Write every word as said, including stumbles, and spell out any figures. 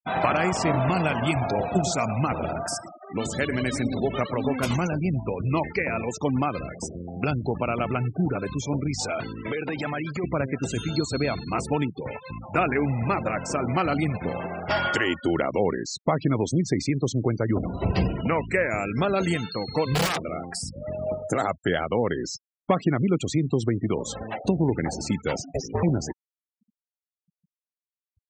Para ese mal aliento, usa Madrax. Los gérmenes en tu boca provocan mal aliento. Noquéalos con Madrax. Blanco para la blancura de tu sonrisa. Verde y amarillo para que tu cepillo se vea más bonito. Dale un Madrax al mal aliento. Trituradores, página dos mil seiscientos cincuenta y uno. Noquea al mal aliento con Madrax. Trapeadores, página mil ochocientos veintidós. Todo lo que necesitas es una sección.